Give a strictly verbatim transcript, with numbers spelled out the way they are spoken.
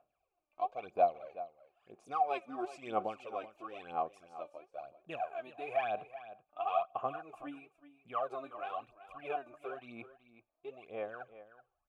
I'll put it that way. It's not like we were seeing a bunch of like three and outs and stuff like that. Yeah, I mean, they had uh, one hundred three yards on the ground, three hundred thirty in the air,